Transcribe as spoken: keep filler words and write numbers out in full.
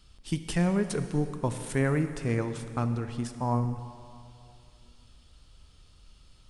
He carried a book of fairy tales under his arm.